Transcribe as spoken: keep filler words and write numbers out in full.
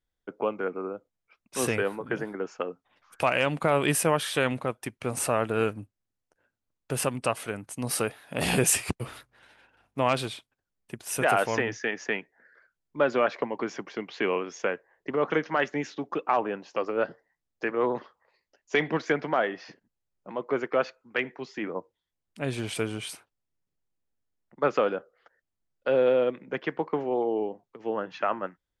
quando era, né? Não Sim. sei, é uma coisa engraçada. Pá, é um bocado, isso eu acho que já é um bocado tipo pensar, eh, pensar muito à frente, não sei. É assim que eu, não achas? Tipo, de certa Ah, sim, forma. sim, sim. Mas eu acho que é uma coisa cem por cento possível, a sério. Tipo, eu acredito mais nisso do que aliens, estás a ver? Tipo, eu- cem por cento mais. É uma coisa que eu acho bem possível. É justo, é justo. Mas olha, ah, daqui a pouco eu vou, eu vou lanchar, mano.